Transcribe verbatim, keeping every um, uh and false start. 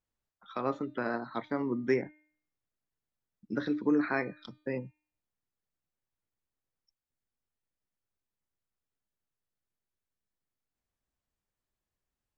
خلاص انت حرفيا بتضيع، داخل في كل حاجة حرفيا.